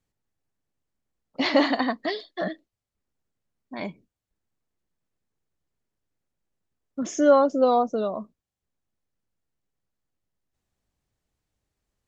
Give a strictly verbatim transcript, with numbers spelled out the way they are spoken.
哎，哦是哦，是哦，是哦。